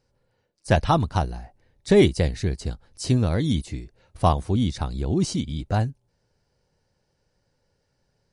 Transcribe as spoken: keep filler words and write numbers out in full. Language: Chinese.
在他们看来，这件事情轻而易举，仿佛一场游戏一般。